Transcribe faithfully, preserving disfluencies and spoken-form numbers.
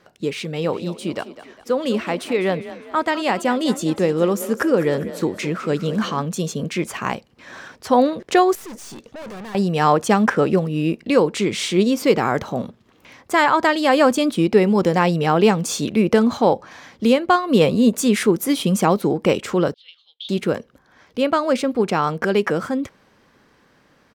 也是没有依据的。总理还确认，澳大利亚将立即对俄罗斯个人、组织和银行进行制裁。从周四起，莫德纳疫苗将可用于六至十一岁的儿童。在澳大利亚药监局对莫德纳疫苗亮起绿灯后，联邦免疫技术咨询小组给出了最后批准。联邦卫生部长格雷格·亨特